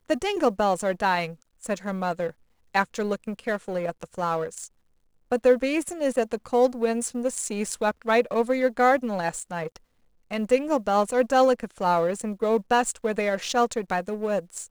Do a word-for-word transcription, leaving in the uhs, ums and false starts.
"The dingle bells are dying," said her mother, after looking carefully at the flowers. "But the reason is that the cold winds from the sea swept right over your garden last night, and dingle bells are delicate flowers and grow best where they are sheltered by the woods.